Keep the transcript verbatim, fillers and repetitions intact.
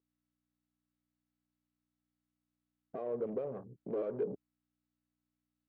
اه جنبها. بعد